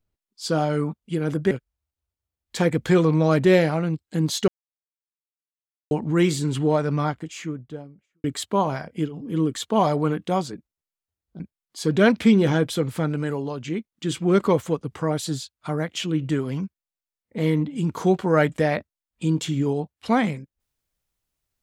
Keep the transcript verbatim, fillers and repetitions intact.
So, you know, the bit take a pill and lie down and, and stop reasons why the market should um, expire. It'll it'll expire when it does it. So don't pin your hopes on fundamental logic. Just work off what the prices are actually doing and incorporate that into your plan.